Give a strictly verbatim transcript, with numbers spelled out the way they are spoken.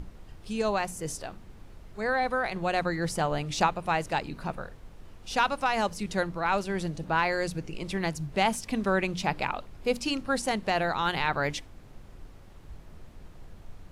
P O S system. Wherever and whatever you're selling, Shopify's got you covered. Shopify helps you turn browsers into buyers with the internet's best converting checkout, fifteen percent better on average.